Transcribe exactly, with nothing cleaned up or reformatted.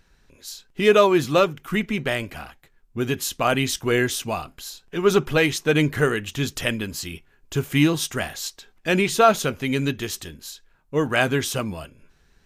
He had always loved creepy Bangkok, with its spotty square swamps. It was a place that encouraged his tendency to feel stressed, and he saw something in the distance, or rather someone.